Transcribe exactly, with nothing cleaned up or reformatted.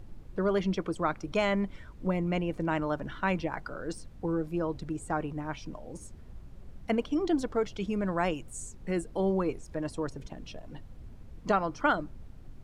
The relationship was rocked again when many of the nine eleven hijackers were revealed to be Saudi nationals. And the kingdom's approach to human rights has always been a source of tension. Donald Trump